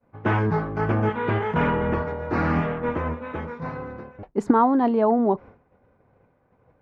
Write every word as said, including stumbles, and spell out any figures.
اسمعونا اليوم و